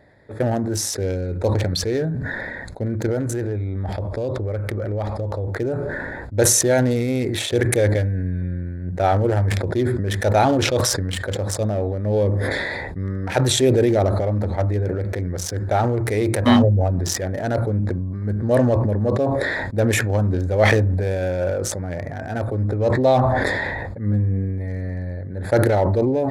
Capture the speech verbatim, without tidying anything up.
كمهندس طاقة شمسية كنت بنزل المحطات وبركب ألواح طاقة وكده. بس يعني ايه الشركة كان تعاملها مش لطيف، مش كتعامل شخصي مش كشخصنة او ان هو محدش يقدر يجي على كرامتك وحد يقدر يقول لك كلمة، بس التعامل كايه مم. كتعامل مهندس. يعني انا كنت متمرمط مرمطة، ده مش مهندس، ده واحد آه، صنايعي. يعني انا كنت بطلع من آه، من الفجر يا عبد الله